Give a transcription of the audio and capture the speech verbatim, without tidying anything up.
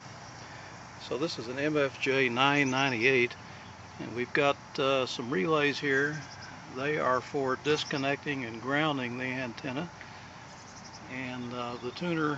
So this is an M F J nine ninety-eight, and we've got uh, some relays here. They are for disconnecting and grounding the antenna, and uh, the tuner